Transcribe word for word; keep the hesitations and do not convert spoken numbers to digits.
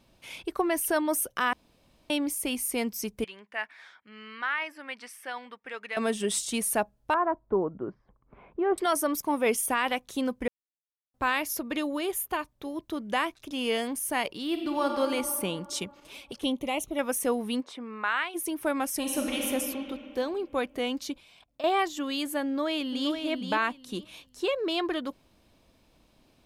E começamos a M seiscentos e trinta, mais uma edição do programa Justiça para Todos. E hoje nós vamos conversar aqui no programa sobre o Estatuto da Criança e do Adolescente. E quem traz para você, ouvinte, mais informações sobre esse assunto tão importante é a juíza Noeli Rebaque, que é membro do